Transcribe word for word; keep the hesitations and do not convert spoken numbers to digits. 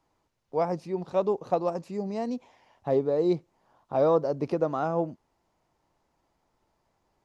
واحد فيهم خده خد واحد فيهم يعني، هيبقى ايه، هيقعد قد كده معاهم.